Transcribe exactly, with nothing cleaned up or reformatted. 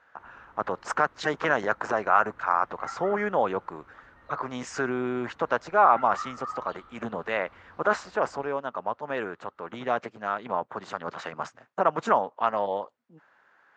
あと使っちゃいけない薬剤があるかとか、そういうのをよく確認する人たちが、まあ、新卒とかでいるので、私たちはそれをなんかまとめるちょっとリーダー的な今ポジションに私はいますね。ただもちろん、あの、